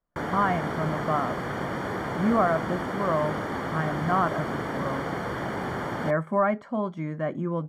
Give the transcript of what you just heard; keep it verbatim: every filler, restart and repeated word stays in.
I am from above. You are of this world, I am not of this world. Therefore I told you that you will